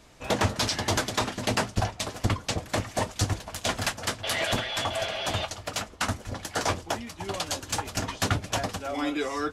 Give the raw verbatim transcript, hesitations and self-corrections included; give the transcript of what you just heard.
What do you do on that tape? You just pass it out? Wind it hard.